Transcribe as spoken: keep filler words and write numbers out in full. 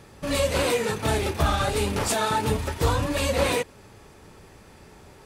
తొమ్మిదేళ్లు పరిపాలించాను.